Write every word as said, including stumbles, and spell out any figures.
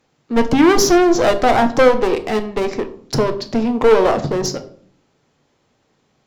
Material science, I thought after they end, they could told they can go a lot of places.